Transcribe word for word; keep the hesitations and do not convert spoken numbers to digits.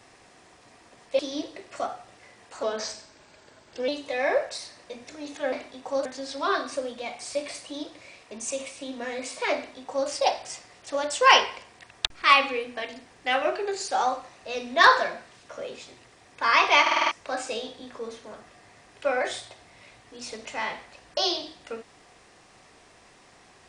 fifteen plus three thirds, and three thirds equals one, so we get sixteen, and sixteen minus ten equals six. So it's right. Hi everybody, now we're going to solve another equation. five x plus eight equals one. First, we subtract eight from